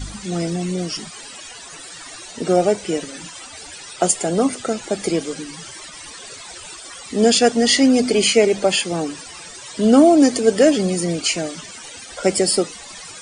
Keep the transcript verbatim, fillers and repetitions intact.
моему мужу. Глава первая. Остановка по требованию. Наши отношения трещали по швам, но он этого даже не замечал, хотя,